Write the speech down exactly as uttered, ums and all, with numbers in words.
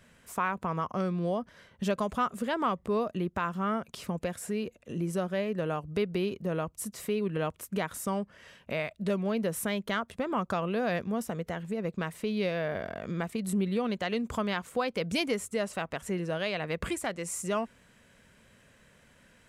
faire pendant un mois. Je comprends vraiment pas les parents qui font percer les oreilles de leur bébé, de leur petite fille ou de leur petit garçon euh, de moins de cinq ans. Puis même encore là, euh, moi, ça m'est arrivé avec ma fille, euh, ma fille du milieu. On est allé une première fois, elle était bien décidée à se faire percer les oreilles. Elle avait pris sa décision.